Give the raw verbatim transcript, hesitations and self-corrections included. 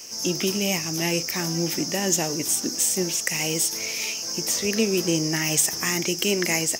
Ibile American movie. That's how it seems, guys. It's really really nice. And again, guys,